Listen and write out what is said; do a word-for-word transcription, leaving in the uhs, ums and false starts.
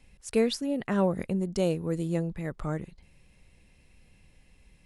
Scarcely an hour in the day where the young pair parted.